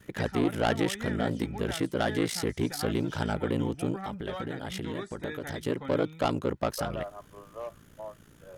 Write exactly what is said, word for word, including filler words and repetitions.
खातीर राजेश खन्नान दिग्दर्शीत राजेश सेठीक सलीम खानाकडेन वचून आपल्याकडेन आशिल्ल्या पटकथाचेर परत काम करपाक सांगलें.